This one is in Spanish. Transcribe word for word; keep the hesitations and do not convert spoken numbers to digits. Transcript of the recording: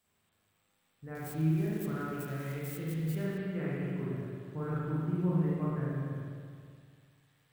La actividad económica es esencialmente agrícola, con los cultivos de hortalizas.